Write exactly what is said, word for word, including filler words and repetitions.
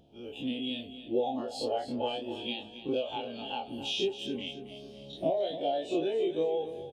the Canadian Walmart so I can buy these again without having them happen to ship to me. Alright guys, so there you go.